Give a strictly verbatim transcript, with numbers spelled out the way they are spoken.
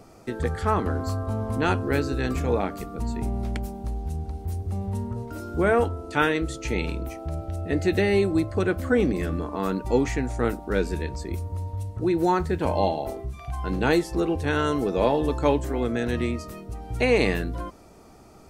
to commerce, not residential occupancy. Well, times change, and today we put a premium on oceanfront residency. We want it all. A nice little town with all the cultural amenities and